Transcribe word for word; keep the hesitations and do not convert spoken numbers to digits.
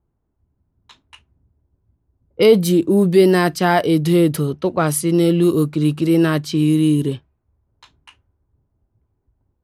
E ji ube na-acha edo edo tụkwasị n'elu okirikiri na-acha ire ire.